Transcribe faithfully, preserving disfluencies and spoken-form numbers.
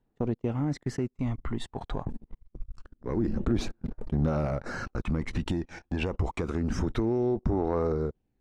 sur le terrain. Est-ce que ça a été un plus pour toi? Bah oui, un plus. Tu m'as, bah, tu m'as expliqué déjà pour cadrer une photo, pour euh,